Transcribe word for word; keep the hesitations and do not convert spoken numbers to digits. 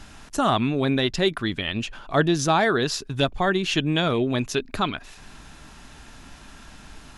Some, when they take revenge, are desirous the party should know whence it cometh.